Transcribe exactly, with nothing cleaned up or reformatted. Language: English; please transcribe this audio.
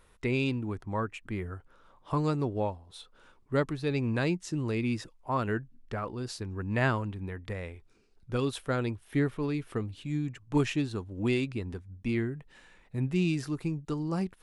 stained with March beer, hung on the walls, representing knights and ladies honored, doubtless, and renowned in their day, those frowning fearfully from huge bushes of wig and of beard, and these looking delightful